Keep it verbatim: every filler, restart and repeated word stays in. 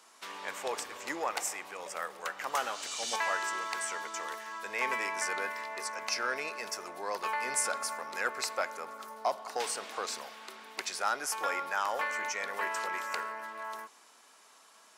And folks, if you want to see Bill's artwork, come on out to Como Park Zoo and Conservatory. The name of the exhibit is A Journey into the World of Insects from Their Perspective, Up Close and Personal, which is on display now through January twenty-third.